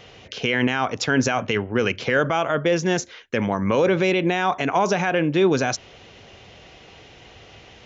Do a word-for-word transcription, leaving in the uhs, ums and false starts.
care now. It turns out they really care about our business. They're more motivated now. And all I had them do was ask